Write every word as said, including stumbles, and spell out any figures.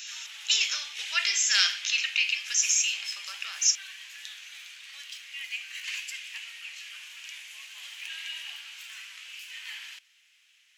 Hey, uh, what is uh, Caleb taken for C C A? I forgot to ask.